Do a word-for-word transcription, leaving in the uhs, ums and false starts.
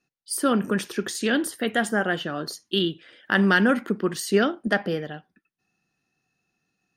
Són construccions fetes de rajols i, en menor proporció, de pedra.